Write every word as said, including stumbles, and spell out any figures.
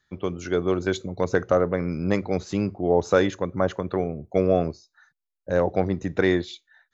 com todos os jogadores, este não consegue estar bem nem com cinco ou seis, quanto mais contra um, com onze uh, ou com vinte e três.